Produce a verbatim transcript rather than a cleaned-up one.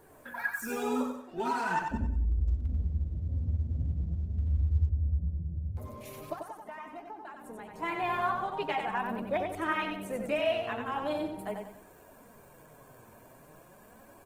two, one. What's up, guys? Welcome back to my channel. Hope you guys are having a great time. Today I'm having a